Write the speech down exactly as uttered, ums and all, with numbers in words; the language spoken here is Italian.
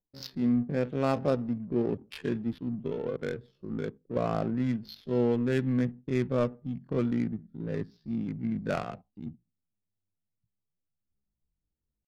Si imperlava di gocce di sudore sulle quali il sole metteva piccoli riflessi iridati.